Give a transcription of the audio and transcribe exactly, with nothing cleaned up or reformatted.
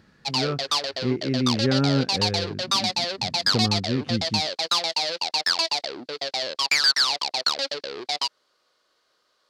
Là, et, et les gens, euh, comment dire, qui, qui...